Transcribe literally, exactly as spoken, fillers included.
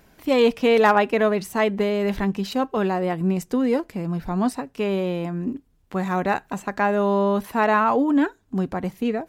Y es que la Biker Oversight de, de Frankie Shop o la de Acne Studios, que es muy famosa, que pues ahora ha sacado Zara una muy parecida,